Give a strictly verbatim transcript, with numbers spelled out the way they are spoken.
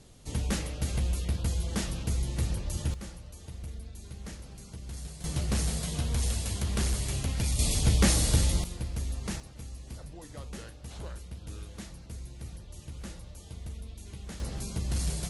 boy got that crack, man.